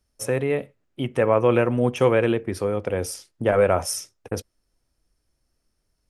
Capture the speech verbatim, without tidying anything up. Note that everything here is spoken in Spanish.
serie y te va a doler mucho ver el episodio tres. Ya verás. Te